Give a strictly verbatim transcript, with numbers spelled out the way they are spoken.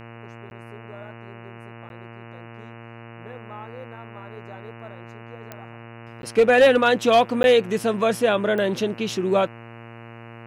पुष्पेंद्र सिंह द्वारा तीन दिन से पानी की टंकी में मांगे न माने जाने पर अनशन किया जा रहा है। इसके पहले हनुमान चौक में एक दिसंबर से आमरण अनशन की शुरुआत